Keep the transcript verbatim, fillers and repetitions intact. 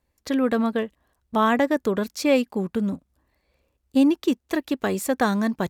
Hotel ഉടമകൾ വാടക തുടർച്ചയായി കൂട്ടുന്നു, എനിക്ക് ഇത്രക്ക് പൈസ താങ്ങാൻ പറ്റില്ല.